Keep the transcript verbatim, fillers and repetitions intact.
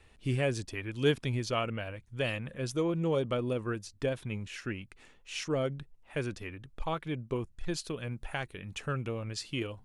He hesitated, lifting his automatic, then, as though annoyed by Leverett's deafening shriek, shrugged, hesitated, pocketed both pistol and packet, and turned on his heel.